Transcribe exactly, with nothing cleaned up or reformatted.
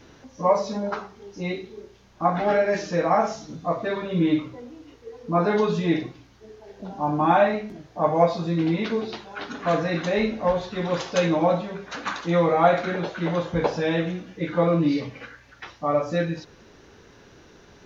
próximo e aborrecerás a teu inimigo. Mas eu vos digo, amai a vossos inimigos, fazei bem aos que vos têm ódio, e orai pelos que vos perseguem e caluniam, para seres